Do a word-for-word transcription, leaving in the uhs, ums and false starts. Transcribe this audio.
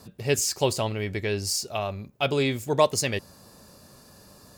hits close home to me because um, I believe we're about the same age.